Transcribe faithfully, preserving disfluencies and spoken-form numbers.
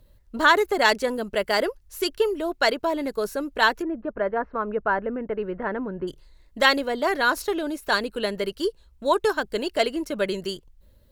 భారత రాజ్యాంగం ప్రకారం, సిక్కింలో పరిపాలన కోసం ప్రాతినిధ్య ప్రజాస్వామ్య పార్లమెంటరీ విధానం ఉంది, దానివల్ల రాష్ట్రలోని స్థానీకులందరికీ ఓటు హక్కుని కలిగించబడింది.